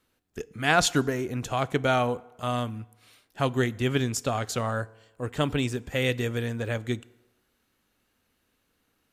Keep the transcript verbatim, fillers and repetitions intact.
masturbate and talk about um, how great dividend stocks are, or companies that pay a dividend that have good